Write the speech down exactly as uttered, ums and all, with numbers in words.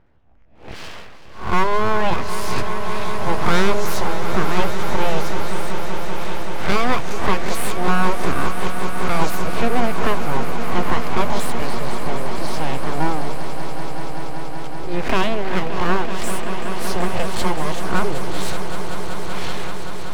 You find how dogs swing each other's arms.